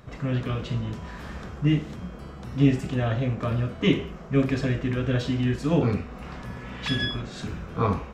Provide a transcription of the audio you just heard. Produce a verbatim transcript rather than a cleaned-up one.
テクノロジカルチェンジで技術的な変化によって要求されている新しい技術を習得する。うんうん